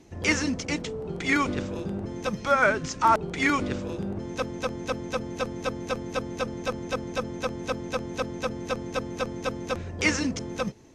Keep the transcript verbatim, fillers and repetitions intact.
Isn't it beautiful? The birds are beautiful. The the the the the the the the the the the the the the the the the the the isn't the